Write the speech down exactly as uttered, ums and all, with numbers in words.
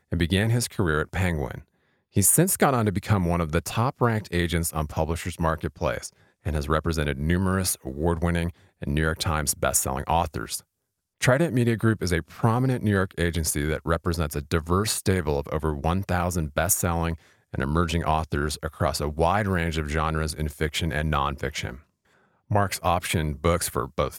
and began his career at Penguin. He's since gone on to become one of the top-ranked agents on Publishers Marketplace and has represented numerous award-winning and New York Times best-selling authors. Trident Media Group is a prominent New York agency that represents a diverse stable of over one thousand best-selling and emerging authors across a wide range of genres in fiction and nonfiction. Mark's optioned books for both